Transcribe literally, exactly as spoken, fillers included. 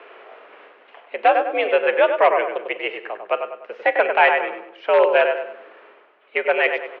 It doesn't mean that the word problem could be difficult, but the second item shows that you can actually